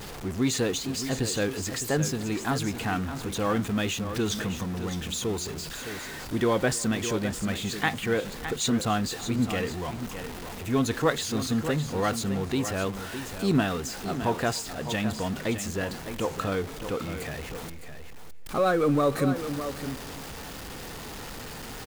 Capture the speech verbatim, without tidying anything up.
We've researched each episode as extensively as we can, but our information does come from a range of sources. We do our best to make sure the information is accurate, but sometimes we can get it wrong. If you want to correct us on something or add some more detail, email us at podcast at jamesbond a to z dot co dot uk. Hello and welcome.